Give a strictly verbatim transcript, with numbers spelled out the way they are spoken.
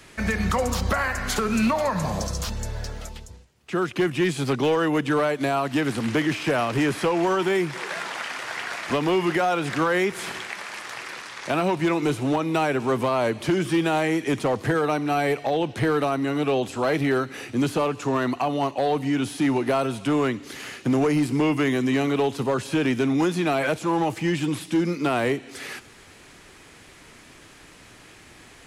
and then goes back to normal. Church, give Jesus the glory, would you, right now? Give him some biggest shout. He is so worthy. The move of God is great. And I hope you don't miss one night of Revive. Tuesday night, it's our Paradigm Night, all of Paradigm Young Adults right here in this auditorium. I want all of you to see what God is doing and the way he's moving in the young adults of our city. Then Wednesday night, that's Normal Fusion Student Night.